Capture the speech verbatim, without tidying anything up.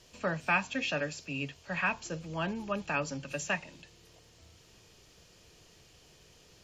for a faster shutter speed, perhaps of one one-thousandth of a second.